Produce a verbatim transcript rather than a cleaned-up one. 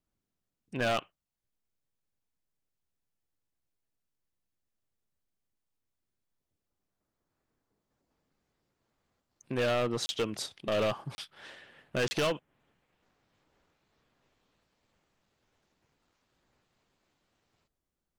Ja. Ja, das stimmt, leider. Ja, ich glaube,